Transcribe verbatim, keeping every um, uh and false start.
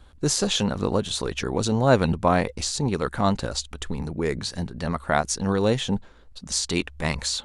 This session of the legislature was enlivened by a singular contest between the Whigs and Democrats in relation to the state banks.